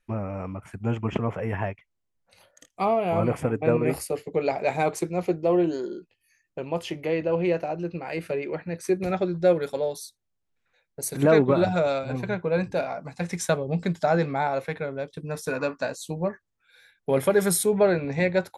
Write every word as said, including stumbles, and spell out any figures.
ما ما كسبناش برشلونة في اي حاجة، اه يا عم، وهنخسر احنا عمالين الدوري. نخسر في كل حاجه. احنا لو كسبناه في الدوري ال- الماتش الجاي ده، وهي تعادلت مع اي فريق واحنا كسبنا، ناخد الدوري خلاص. بس الفكره لو بقى كلها الفكره لو كلها إن انت محتاج تكسبها. ممكن تتعادل معاه على فكره لو لعبت بنفس الاداء بتاع السوبر. هو الفرق في السوبر ان هي جت